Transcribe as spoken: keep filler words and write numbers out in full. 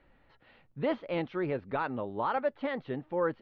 This entry has gotten a lot of attention for its